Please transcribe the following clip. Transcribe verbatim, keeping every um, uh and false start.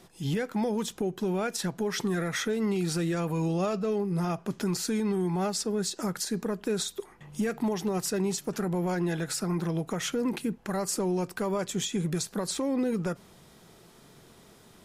Як могуць паўплываць апошнія рашэнні і заявы ўладаў на патэнцыйную масавасць акцый пратэсту? Як можна ацаніць патрабаванне Александра Лукашэнкі працаўладкаваць усіх беспрацоўных да